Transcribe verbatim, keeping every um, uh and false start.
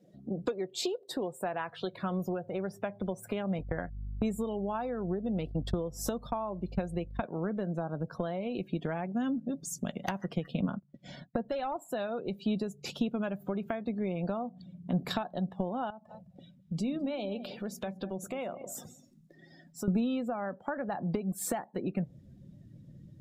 But your cheap tool set actually comes with a respectable scale maker. These little wire ribbon making tools, so called because they cut ribbons out of the clay if you drag them. Oops, my applique came up. But they also, if you just keep them at a forty-five degree angle and cut and pull up, do make respectable scales. So these are part of that big set that you can